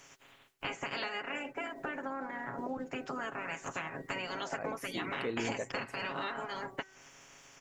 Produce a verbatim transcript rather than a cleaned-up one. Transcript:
Este, la de Rey que perdona multitud de errores. O sea, te digo, no sé Ay, cómo sí, se llama. Qué linda este, pero ah, no.